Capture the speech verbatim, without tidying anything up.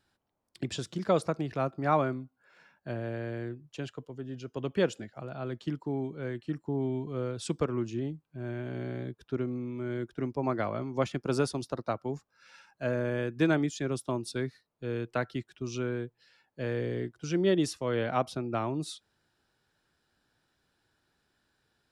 I przez kilka ostatnich lat miałem, e, ciężko powiedzieć, że podopiecznych, ale, ale kilku, e, kilku e, super ludzi, e, którym, e, którym pomagałem, właśnie prezesom startupów, e, dynamicznie rosnących, e, takich, którzy, e, którzy mieli swoje ups and downs.